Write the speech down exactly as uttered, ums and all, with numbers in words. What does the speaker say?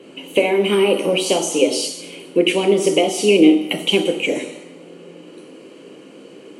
Fahrenheit or Celsius? Which one is the best unit of temperature?